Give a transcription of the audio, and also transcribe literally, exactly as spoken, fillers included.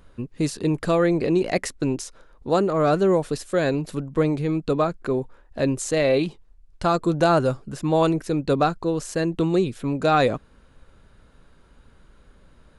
he's incurring any expense, one or other of his friends would bring him tobacco and say, "Thakur Dada, this morning some tobacco was sent to me from Gaya."